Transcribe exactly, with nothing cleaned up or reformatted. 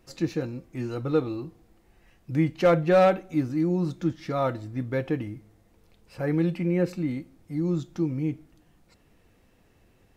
station is available, the charger is used to charge the battery, simultaneously used to meet